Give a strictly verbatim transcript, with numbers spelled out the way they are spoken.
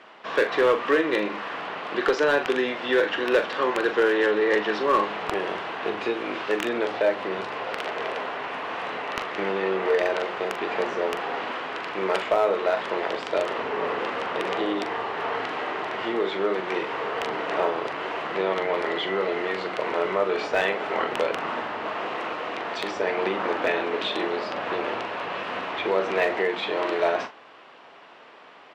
that you are bringing, because then I believe you actually left home at a very early age as well. Yeah, it didn't. It didn't affect me in any way, I don't think, because of my father left when I was seven, and he he was really the um, the only one that was really musical. My mother sang for him, but she sang lead in the band, but she was, you know, she wasn't that good. She only lasted